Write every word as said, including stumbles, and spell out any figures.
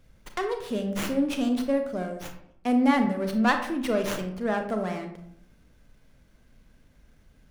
And the king soon changed their clothes, and then there was much rejoicing throughout the land.